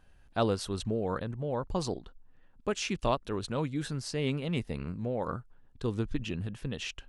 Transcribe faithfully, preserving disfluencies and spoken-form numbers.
Alice was more and more puzzled, but she thought there was no use in saying anything more till the pigeon had finished.